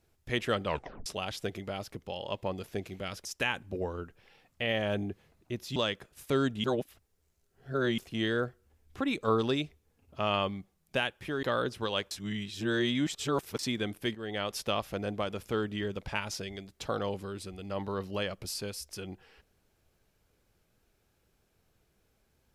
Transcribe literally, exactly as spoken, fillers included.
patreon.com slash thinking basketball up on the Thinking Basket stat board. And it's like third year, her eighth year, pretty early. Um, that period cards were like, we used to see them figuring out stuff. And then by the third year, the passing and the turnovers and the number of layup assists and